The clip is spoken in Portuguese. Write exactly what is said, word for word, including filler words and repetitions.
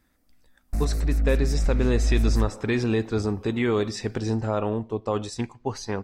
Os critérios estabelecidos nas três letras anteriores representaram um total de cinco por cento.